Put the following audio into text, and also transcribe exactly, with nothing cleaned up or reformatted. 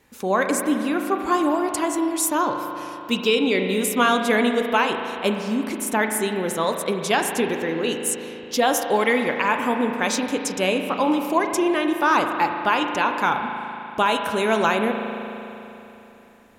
Four is the year for prioritizing yourself. Begin your new smile journey with Byte, and you could start seeing results in just two to three weeks. Just order your at-home impression kit today for only fourteen ninety-five at byte dot com. Byte Clear Aligner.